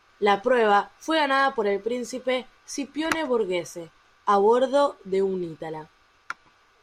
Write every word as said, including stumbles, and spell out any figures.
La prueba fue ganada por el príncipe Scipione Borghese a bordo de un Itala.